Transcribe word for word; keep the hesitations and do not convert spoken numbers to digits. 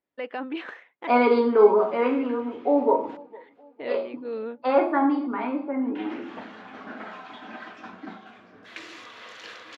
Le cambió. Evelyn Lugo, Evelyn Hugo. Evelyn Hugo. Esa misma, esa misma.